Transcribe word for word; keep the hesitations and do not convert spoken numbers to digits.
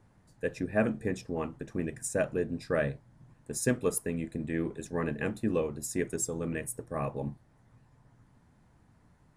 that you haven't pinched one between the cassette lid and tray, the simplest thing you can do is run an empty load to see if this eliminates the problem.